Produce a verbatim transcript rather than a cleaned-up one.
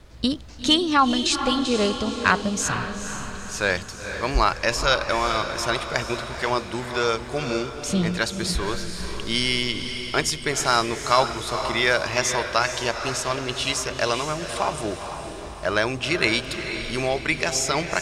e quem realmente tem direito à pensão. Certo. Vamos lá. Essa é uma excelente pergunta porque é uma dúvida comum Sim. entre as pessoas. E antes de pensar no cálculo, só queria ressaltar que a pensão alimentícia ela não é um favor, ela é um direito e uma obrigação para